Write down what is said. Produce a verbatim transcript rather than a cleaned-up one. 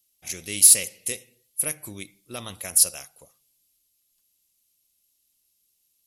dei sette, fra cui la mancanza d'acqua.